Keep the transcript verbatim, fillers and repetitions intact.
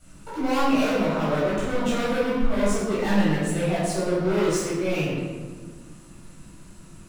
long able, however, to enjoy the repose of the eminence they had so laboriously gained.